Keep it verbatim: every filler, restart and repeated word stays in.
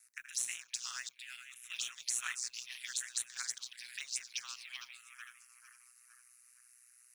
At the same time, beyond the flush of excitement, he hears this past over the face of John Martin.